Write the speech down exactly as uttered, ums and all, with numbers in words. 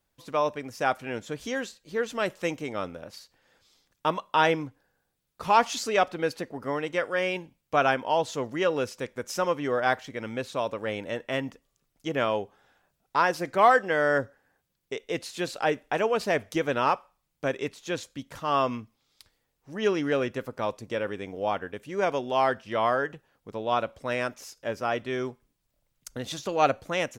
developing this afternoon. So here's here's my thinking on this. I'm I'm cautiously optimistic we're going to get rain, but I'm also realistic that some of you are actually going to miss all the rain. And and you know, as a gardener, it's just I, I don't want to say I've given up, but it's just become really, really difficult to get everything watered. If you have a large yard with a lot of plants, as I do, and it's just a lot of plants,